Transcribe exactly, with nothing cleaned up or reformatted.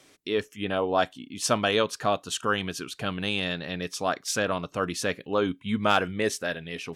if, you know, like somebody else caught the scream as it was coming in and it's like set on a thirty second loop, you might have missed that initial